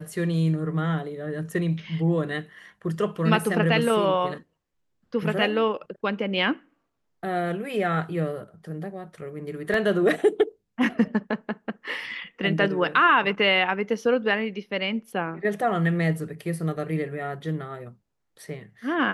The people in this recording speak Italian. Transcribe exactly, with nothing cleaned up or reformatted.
relazioni normali, relazioni buone. Purtroppo non è Ma tuo sempre fratello, possibile. tuo Mio fratello? fratello quanti anni ha? Eh, lui ha, io ho trentaquattro, quindi lui trentadue. trentadue. trentadue. Ah, avete, avete solo due anni di In differenza. realtà un anno e mezzo perché io sono ad aprile e lui a gennaio. Sì. Ah,